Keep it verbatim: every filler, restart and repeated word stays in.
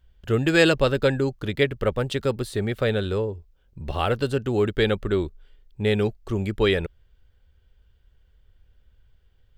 రెండువేల పదకొండు క్రికెట్ ప్రపంచకప్ సెమీఫైనల్లో భారత జట్టు ఓడిపోయినప్పుడు నేను కృంగిపోయాను.